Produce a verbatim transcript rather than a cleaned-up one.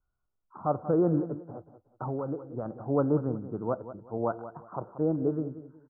حرفيا هو يعني هو ليفنج دلوقتي، هو حرفيا ليفنج